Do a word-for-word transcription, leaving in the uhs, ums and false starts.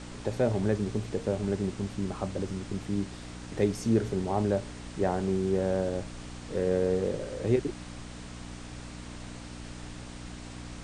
التفاهم، لازم يكون في تفاهم، لازم يكون في محبة، لازم يكون في تيسير في المعاملة. يعني آه، آه، هي